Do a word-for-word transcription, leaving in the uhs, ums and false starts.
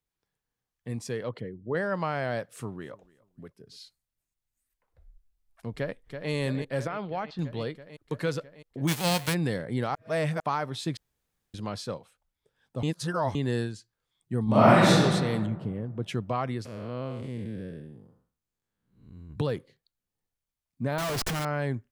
and say, okay, where am I at for real with this? Okay. And as I'm watching Blake, because we've all been there, you know, I have five or six myself. The answer is your mind is still saying you can, but your body is, uh, Blake, now it's time